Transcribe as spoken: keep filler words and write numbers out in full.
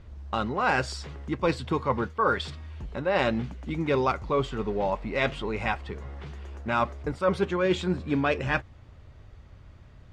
unless you place the tool cupboard first, and then you can get a lot closer to the wall if you absolutely have to. Now, in some situations, you might have